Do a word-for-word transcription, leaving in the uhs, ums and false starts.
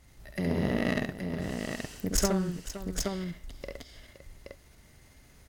eh, liksom, liksom